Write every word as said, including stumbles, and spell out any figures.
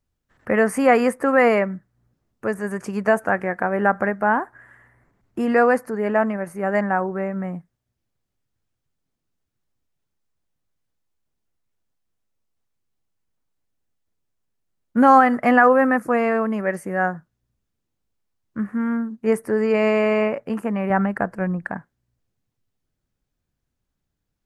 Pero sí, ahí estuve pues desde chiquita hasta que acabé la prepa y luego estudié la universidad en la U V M. No, en, en la U V M fue universidad. Ujú, y estudié ingeniería mecatrónica.